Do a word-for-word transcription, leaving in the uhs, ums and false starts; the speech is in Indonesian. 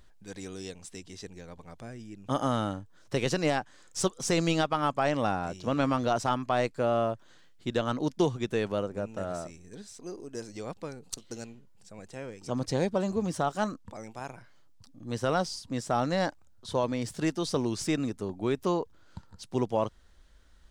Dari lu yang staycation gak ngapa-ngapain. Uh-uh. Staycation ya semi ngapa-ngapain lah. Iya. Cuman memang gak sampai ke hidangan utuh gitu ya ibarat kata. Sih. Terus lu udah sejauh apa dengan sama cewek? Gitu? Sama cewek paling gue misalkan paling parah. Misalnya misalnya suami istri tuh selusin gitu. Gue itu sepuluh porsi